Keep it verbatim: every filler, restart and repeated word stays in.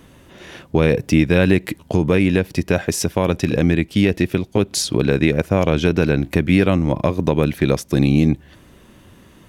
ويأتي ذلك قبيل افتتاح السفارة الأمريكية في القدس، والذي أثار جدلا كبيرا وأغضب الفلسطينيين.